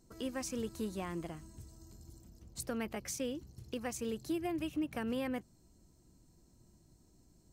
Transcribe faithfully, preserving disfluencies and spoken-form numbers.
η Βασιλική για άντρα. Στο μεταξύ, η Βασιλική δεν δείχνει καμία με...